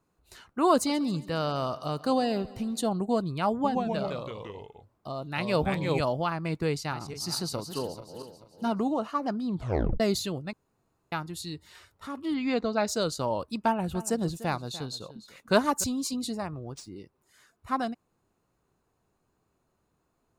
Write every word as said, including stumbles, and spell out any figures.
如果今天你的呃各位听众，如果你要问的呃男友或女友或暧昧对象是射手座，那如果他的命盘类似我那样，就是他日月都在射手，一般来说真的是非常的射手，可是他金星是在摩羯，他的那